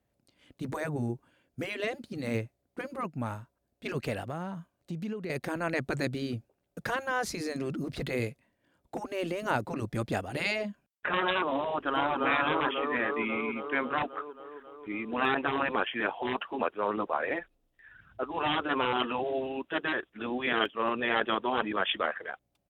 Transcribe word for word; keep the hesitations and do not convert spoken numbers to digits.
ဒီပွဲကိုမေရီလန်းပြည်နယ် Springbrook မှာပြုလုပ်ခဲ့တာပါဒီပြုလုပ်တဲ့အခမ်းအနားနဲ့ပတ်သက်ပြီးအခမ်းအနားစီစဉ်သူတူဖြစ်တဲ့ကိုနေလင်းကအခုလိုပြောပြပါတယ်ခမ်းနားကိုကျွန်တော်တို့လည်းရှိတဲ့ဒီ Springbrook ဒီမလန်တောင်းလေးမှာရှိတဲ့ hall တစ်ခုမှာကျွန်တော်လုပ်ပါတယ်အခုလာတဲ့မှာလူတက်တဲ့လူရကျွန်တော်နေရာကျော်တော့ဒီမှာရှိပါတယ်ခင်ဗျ